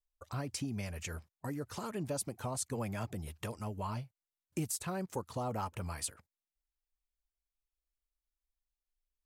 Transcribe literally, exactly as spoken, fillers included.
I T manager, are your cloud investment costs going up and you don't know why? It's time for Cloud Optimizer.